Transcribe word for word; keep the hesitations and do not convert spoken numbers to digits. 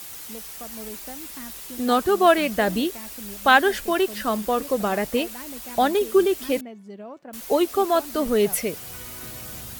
নটবরের দাবি, পারস্পরিক সম্পর্ক বাড়াতে অনেকগুলি ক্ষেত্রে ঐকমত্য হয়েছে।